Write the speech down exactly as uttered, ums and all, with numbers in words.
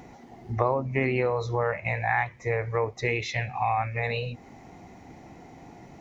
Both videos were in active rotation on many